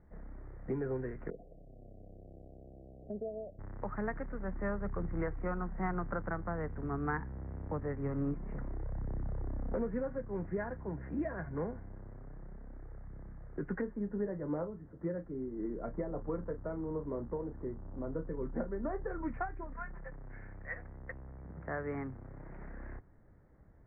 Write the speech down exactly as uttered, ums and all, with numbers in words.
Dime dónde hay que ir. Santiago, ojalá que tus deseos de conciliación no sean otra trampa de tu mamá o de Dionisio. Bueno, si vas a confiar, confía, ¿no? ¿Tú crees que yo te hubiera llamado si supiera que aquí a la puerta están unos mantones que mandaste golpearme? ¡No entren, muchachos! ¡No entren! ¿Eh? Está bien.